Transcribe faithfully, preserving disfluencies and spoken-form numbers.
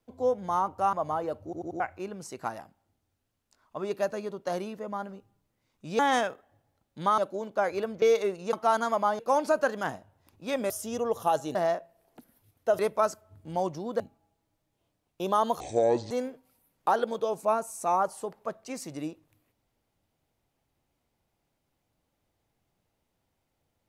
को माँ का मा यकून का इल्म सिखाया। अब ये कहता है ये तो तहरीफ है मानवी, ये माँ यकून का इल्म, ये का नाम मा, कौन सा तर्जमा है? ये तफसीरुल खाज़िन है, मेरे पास मौजूद है। इमाम खाज़िन अल मुतवफ़ा सात सौ पच्चीस हिजरी,